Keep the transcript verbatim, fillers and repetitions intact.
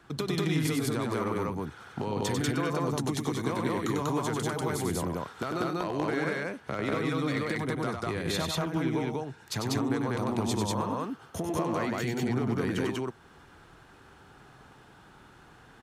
어떤 일이 있었는지 한번 여러분 뭐 재미를 한번 듣고 싶거든요. 그거 한번 제가 해보겠습니다. 나는 올해 이런 이런 액 때문에 보냈다. 샵 장문백원 백원 더시면 콩과 마이크는 무료입니다. 이쪽으로